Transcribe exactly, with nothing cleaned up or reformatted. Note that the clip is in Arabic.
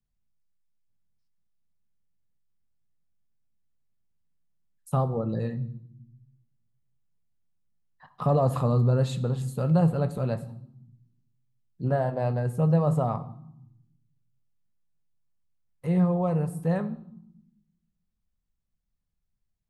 صعب ولا ايه؟ خلاص خلاص، بلاش بلاش السؤال ده، هسألك سؤال اسهل. لا لا لا، السؤال ده يبقى صعب. ايه هو الرسام